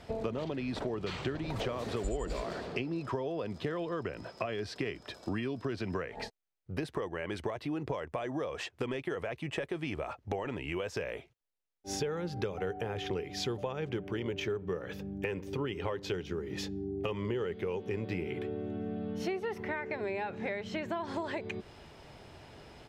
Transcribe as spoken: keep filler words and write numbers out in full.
The nominees for the Dirty Jobs Award are Amy Kroll and Carol Urban, I Escaped, Real Prison Breaks. This program is brought to you in part by Roche, the maker of Accu-Chek Aviva, born in the U S A. Sarah's daughter, Ashley, survived a premature birth and three heart surgeries. A miracle indeed. She's just cracking me up here. She's all like...